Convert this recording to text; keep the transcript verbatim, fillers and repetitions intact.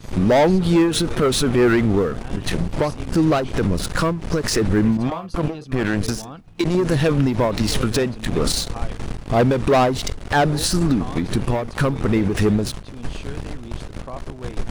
Long years of persevering work which have brought to light the most complex and remarkable appearances any of the heavenly bodies present to us. I am obliged absolutely to part company with him as